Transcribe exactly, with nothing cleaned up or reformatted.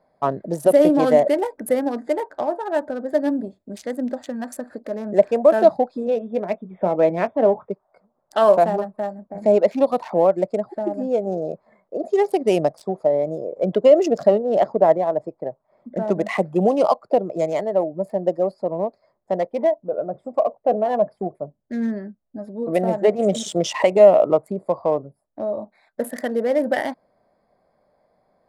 بالضبط زي ما كده. قُلت لك زي ما قُلت لك اقعد على الترابيزة جنبي، مش لازم تحشر نفْسك في الكلام. لكن برضه طب أخوكِ ييجي معاكِ دي صعبة، يعني عارفة لو أختِك آه فاهمة؟ فعلًا، فعلًا، فعلًا. فهيبقى في لغة حوار، لكن أخوكِ فعلًا. دي يعني أنتِ نَفْسِك زي مكسوفة، يعني أنتم كده مش بتخلّوني آخُد عليه على فكرة، أنتم فعلًا. بتحجّموني أكتر م يعني أنا لو مثلًا ده جواز صالونات، فأنا كده بابقى مكسوفة أكتر ما أنا مكسوفة. إمم، مضبوط فبالنسبة فعلًا. لي مش مش حاجة لطيفة خالص. آه، بس خلّي بالِك بقى